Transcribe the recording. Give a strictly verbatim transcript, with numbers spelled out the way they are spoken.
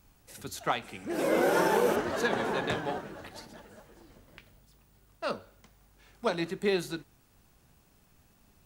for striking. So, if there are no more... Oh. Well, it appears that